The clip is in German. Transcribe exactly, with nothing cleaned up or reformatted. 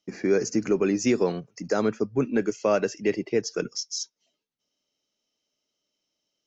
Hierfür ist die Globalisierung und die damit verbundene Gefahr des Identitätsverlusts.